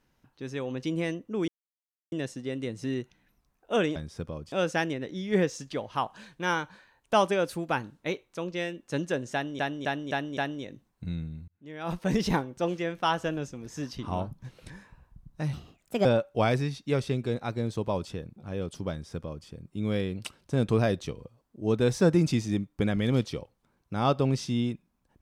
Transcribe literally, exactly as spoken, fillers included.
就是我们今天录音的时间点是二零二三年的一月十九号。那到这个出版，哎，中间整整三年，三年，三年，三年。嗯，你有要分享中间发生了什么事情吗？好，哎，这个、呃、我还是要先跟阿根说抱歉，还有出版社抱歉，因为真的拖太久了。我的设定其实本来没那么久，拿到东西